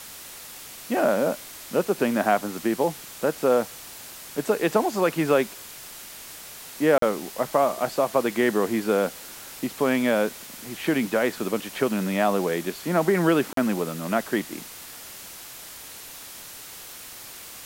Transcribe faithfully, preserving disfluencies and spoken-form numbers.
Yeah, that's a thing that happens to people. That's a, it's a, it's almost like he's like, yeah, I saw, I saw Father Gabriel. He's a, he's playing a, he's shooting dice with a bunch of children in the alleyway. Just, you know, being really friendly with them, though, not creepy.